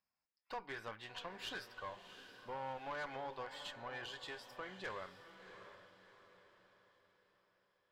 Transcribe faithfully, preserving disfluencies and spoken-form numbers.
Tobie zawdzięczam wszystko, bo moja młodość, moje życie jest Twoim dziełem.